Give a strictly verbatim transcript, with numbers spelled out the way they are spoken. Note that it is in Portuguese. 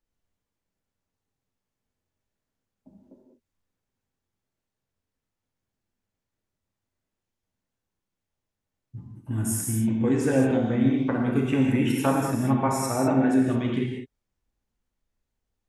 Assim, pois é, também, para mim que eu tinha visto, sabe, semana passada, mas eu também queria